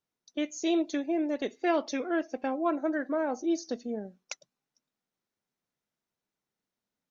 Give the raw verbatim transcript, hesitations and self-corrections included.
It seemed to him that it fell to Earth about one hundred miles east of here.